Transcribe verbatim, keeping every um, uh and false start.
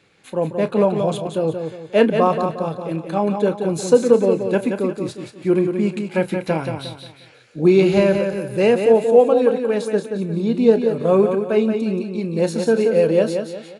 from Pekalong Hospital and Barker Park encounter considerable difficulties during peak traffic times. We have therefore formally requested immediate road painting in necessary areas